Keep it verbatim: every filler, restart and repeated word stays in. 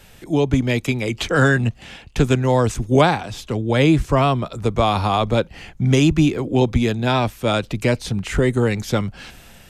We'll be making a turn to the northwest, away from the Baja, but maybe it will be enough uh, to get some triggering, some